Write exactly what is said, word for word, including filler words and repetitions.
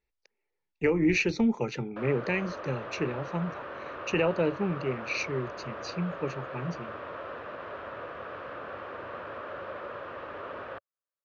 由于是综合症，没有单一的治疗方法，治疗的重点是减轻或是缓解